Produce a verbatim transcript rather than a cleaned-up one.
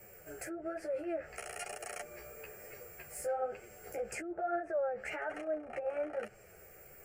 Two of us are here. So the Tubas are a traveling band of